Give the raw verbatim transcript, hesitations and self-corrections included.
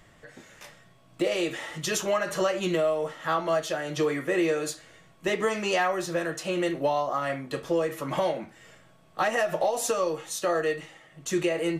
Dave, just wanted to let you know how much I enjoy your videos. They bring me hours of entertainment while I'm deployed from home. I have also started to get into